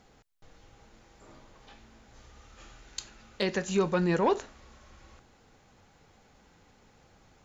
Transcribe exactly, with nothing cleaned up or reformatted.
Этот ебаный рот?